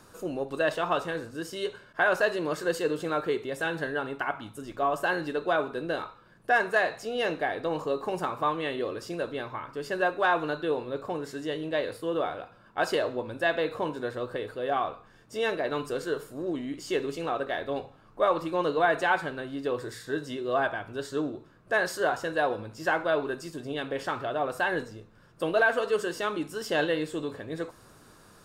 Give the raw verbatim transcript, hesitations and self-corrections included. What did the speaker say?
附魔不再消耗天使之息，还有赛季模式的亵渎辛劳可以叠三成，让你打比自己高三十级的怪物等等啊。但在经验改动和控场方面有了新的变化，就现在怪物呢对我们的控制时间应该也缩短了，而且我们在被控制的时候可以喝药了。经验改动则是服务于亵渎辛劳的改动，怪物提供的额外加成呢依旧是十级额外 百分之十五， 但是啊现在我们击杀怪物的基础经验被上调到了三十级。总的来说就是相比之前猎鹰速度肯定是